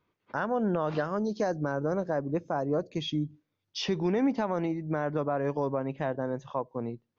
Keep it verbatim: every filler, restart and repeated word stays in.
اما ناگهان یکی از مردان قبیله فریاد کشید: چگونه میتوانید این مرد را برای قربانی کردن انتخاب کنید؟